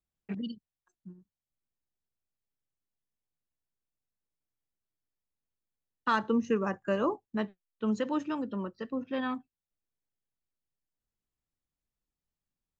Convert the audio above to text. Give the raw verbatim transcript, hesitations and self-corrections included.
भी। हाँ, तुम शुरुआत करो। मैं तुमसे पूछ लूंगी, तुम मुझसे पूछ लेना।